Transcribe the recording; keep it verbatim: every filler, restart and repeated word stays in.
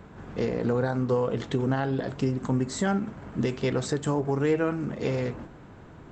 eh, logrando el tribunal adquirir convicción de que los hechos ocurrieron eh,